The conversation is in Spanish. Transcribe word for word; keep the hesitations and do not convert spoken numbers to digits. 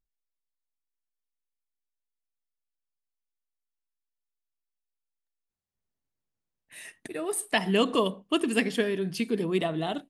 Pero vos estás loco. ¿Vos te pensás que yo voy a ver a un chico y le voy a ir a hablar?